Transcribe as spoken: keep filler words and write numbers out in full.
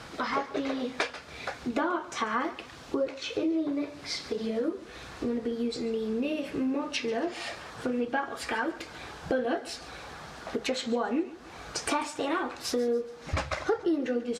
I have the dart tag, which in the next video I'm going to be using the Nerf modular from the Battle Scout bullets with just one to test it out. So hope you enjoyed this